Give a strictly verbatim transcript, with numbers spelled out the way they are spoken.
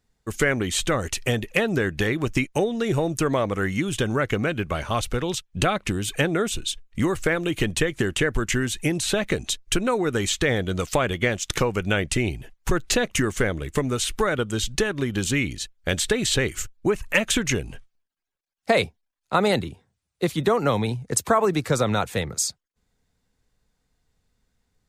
Your families start and end their day with the only home thermometer used and recommended by hospitals, doctors, and nurses. Your family can take their temperatures in seconds to know where they stand in the fight against COVID nineteen. Protect your family from the spread of this deadly disease and stay safe with Exergen. Hey, I'm Andy. If you don't know me, it's probably because I'm not famous.